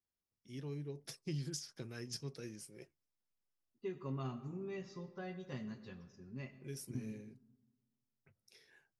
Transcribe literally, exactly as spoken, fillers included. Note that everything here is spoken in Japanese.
いろいろって言うしかない状態ですね。っていうかまあ、文明相対みたいになっちゃいますよね。ですうん。ね。